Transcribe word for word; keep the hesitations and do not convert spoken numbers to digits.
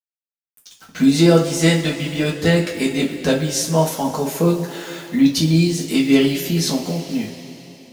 Plusieurs dizaines de bibliothèques et d'établissements francophones l'utilisent et vérifient son contenu.